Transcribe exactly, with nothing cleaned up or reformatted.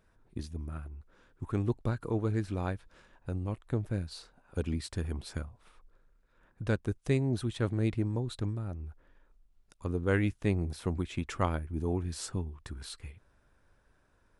is the man who can look back over his life and not confess, at least to himself, that the things which have made him most a man are the very things from which he tried with all his soul to escape.